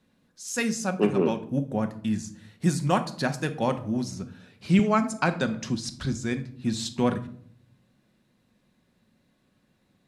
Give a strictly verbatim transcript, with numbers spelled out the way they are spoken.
says something mm-hmm. about who God is. He's not just a God who's, he wants Adam to present his story.